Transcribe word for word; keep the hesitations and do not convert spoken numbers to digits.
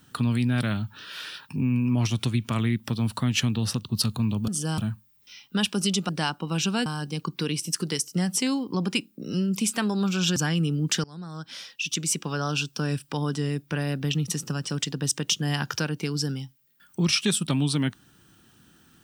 ako novinár a možno to vypálí potom v konečnom dôsledku celkom dobre. Za... Máš pocit, že dá považovať za nejakú turistickú destináciu? Lebo ty, ty si tam bol možno, že za iným účelom, ale že či by si povedal, že to je v pohode pre bežných cestovateľov, či to bezpečné a ktoré tie územie? Určite sú tam územia,